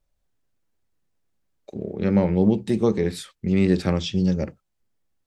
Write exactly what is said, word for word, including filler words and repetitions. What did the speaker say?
こう山を登っていくわけですよ。耳で楽しみながら。